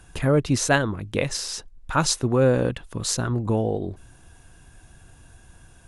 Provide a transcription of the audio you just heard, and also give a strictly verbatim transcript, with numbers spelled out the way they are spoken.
Carroty Sam, I guess. Pass the word for Sam Gall.